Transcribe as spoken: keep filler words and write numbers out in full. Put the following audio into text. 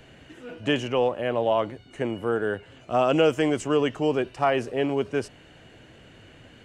digital analog converter. Uh, another thing that's really cool that ties in with this